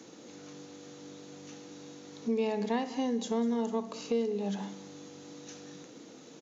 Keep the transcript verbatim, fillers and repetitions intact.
биография джона рокфеллера